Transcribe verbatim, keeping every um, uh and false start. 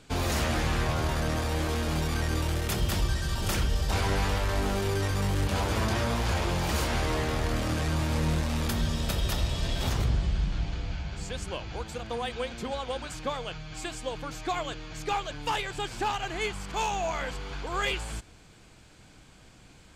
Sislo works it up the right wing, two on one with Scarlett. Sislo for Scarlett. Scarlett fires a shot and he scores! Reese